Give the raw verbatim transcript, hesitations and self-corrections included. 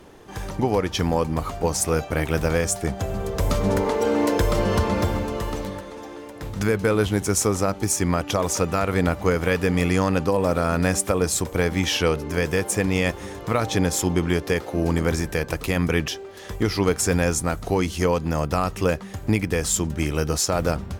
Govorit ćemo odmah posle pregleda vesti. Dve beležnice sa zapisima Charlesa Darwina koje vrede milione dolara, a nestale su pre više od dve decenije, vraćene su u biblioteku Univerziteta Cambridge. Još uvek se ne zna ko ih je odneo odatle, ni gde su bile do sada.